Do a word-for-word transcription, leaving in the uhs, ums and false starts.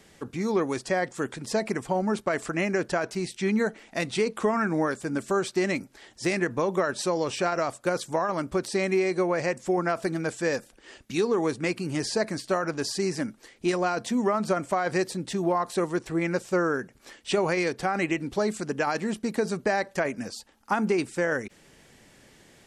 Buehler was tagged for consecutive homers by Fernando Tatis Junior and Jake Cronenworth in the first inning. Xander Bogaerts' solo shot off Gus Varlin put San Diego ahead four nothing in the fifth. Buehler was making his second start of the season. He allowed two runs on five hits and two walks over three and a third. Shohei Ohtani didn't play for the Dodgers because of back tightness. I'm Dave Ferry.